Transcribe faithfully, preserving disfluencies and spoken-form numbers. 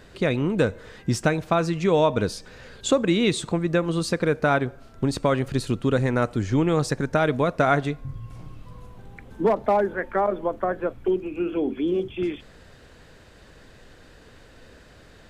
que ainda está em fase de obras. Sobre isso, convidamos o secretário municipal de infraestrutura, Renato Júnior. Secretário, boa tarde. Boa tarde, Zé Carlos. Boa tarde a todos os ouvintes.